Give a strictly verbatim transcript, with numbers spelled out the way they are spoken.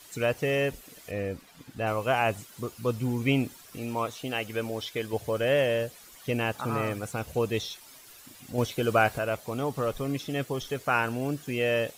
صورت در واقع از با دوربین این ماشین اگه به مشکل بخوره که نتونه آه. مثلا خودش مشکل رو برطرف کنه، اپراتور میشینه پشت فرمون توی